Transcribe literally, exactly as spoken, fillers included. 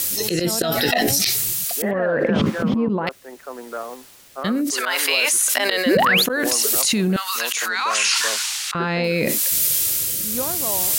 It is self-defense. Or if he likes coming down to my face, and in an effort to know the truth, I... Your role